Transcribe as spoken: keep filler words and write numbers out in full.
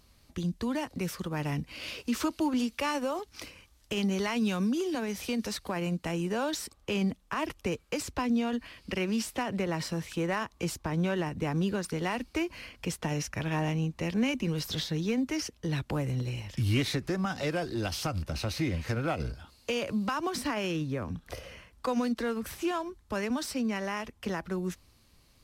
Pintura de Zurbarán, y fue publicado en el año mil novecientos cuarenta y dos en Arte Español, revista de la Sociedad Española de Amigos del Arte, que está descargada en internet y nuestros oyentes la pueden leer. Y ese tema era las santas, así en general. Eh, vamos a ello. Como introducción podemos señalar que la producción